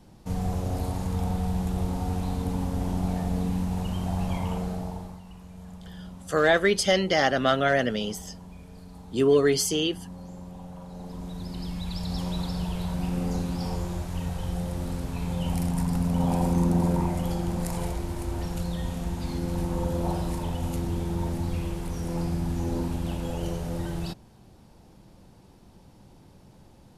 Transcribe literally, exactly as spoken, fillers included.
For every ten dead among our enemies, you will receive